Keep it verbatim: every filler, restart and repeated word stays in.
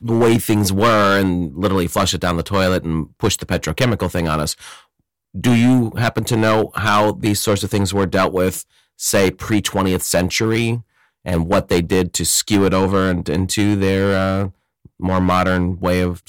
the way things were and literally flush it down the toilet and push the petrochemical thing on us. Do you happen to know how these sorts of things were dealt with, say, pre-twentieth century, and what they did to skew it over and, into their uh, more modern way of